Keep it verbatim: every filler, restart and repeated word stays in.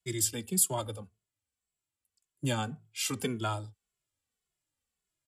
സീരീസിലേക്ക് സ്വാഗതം. ഞാൻ ശ്രുതിൻ ലാൽ.